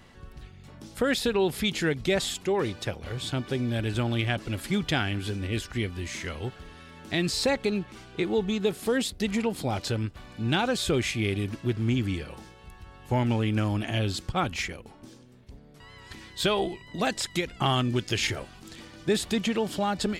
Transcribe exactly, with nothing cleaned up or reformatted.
First, it'll feature a guest storyteller, something that has only happened a few times in the history of this show. And second, it will be the first Digital Flotsam not associated with Mevio, formerly known as Podshow. So let's get on with the show. This Digital Flotsam